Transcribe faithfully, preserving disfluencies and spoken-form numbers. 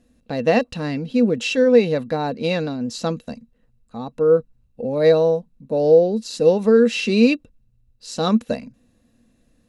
By that time, he would surely have got in on something. Copper, oil, gold, silver, sheep, something.